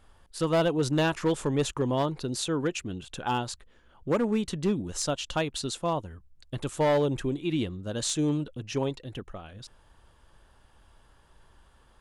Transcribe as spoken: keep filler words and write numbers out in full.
so that it was natural for Miss Grammont and Sir Richmond to ask, "What are we to do with such types as father?" and to fall into an idiom that assumed a joint enterprise.